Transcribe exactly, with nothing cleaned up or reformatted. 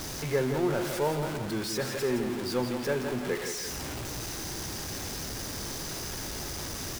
Également la forme de certaines orbitales complexes.